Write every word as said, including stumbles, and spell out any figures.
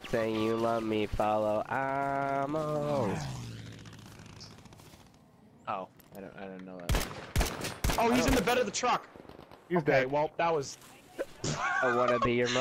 Say you love me, follow ammo. Oh, I don't, I don't know that. Oh, he's in the bed of the truck. He's okay, dead. Well, that was. I wanna be your mother.